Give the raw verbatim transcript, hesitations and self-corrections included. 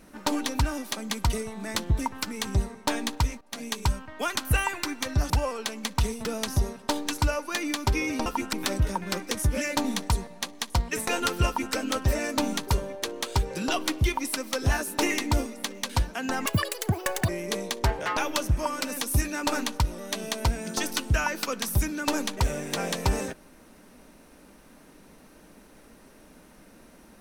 Good enough and you came and picked me up and picked me up. One time we been lost world and you came to us up. This love where you give, you give I cannot explain it to. This kind of love you cannot tell me to. The love you give is everlasting, and I'm I was born as a cinnamon, just to die for the cinnamon.